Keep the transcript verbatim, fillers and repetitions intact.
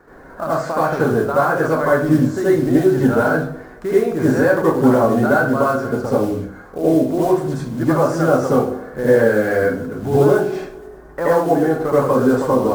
as faixas etárias a partir de seis meses de idade. Quem quiser procurar a unidade básica de saúde ou posto de vacinação é, volante, é o momento para fazer a sua dose.